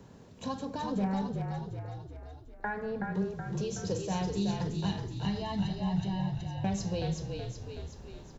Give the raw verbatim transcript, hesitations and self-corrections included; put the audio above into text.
Tathagata, Ani Buddhist Society and Ayana Expressway.